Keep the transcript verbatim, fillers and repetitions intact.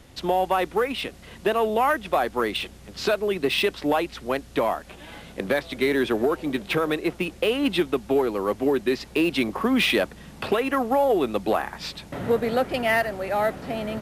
Small vibration, then a large vibration, and suddenly the ship's lights went dark. Investigators are working to determine if the age of the boiler aboard this aging cruise ship played a role in the blast. We'll be looking at, and we are obtaining